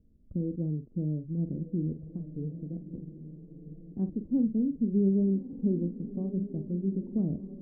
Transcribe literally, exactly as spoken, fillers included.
played round the chair of Mother, who looked happy and forgetful. After Temperance had rearranged the table for Father's supper, we were quiet.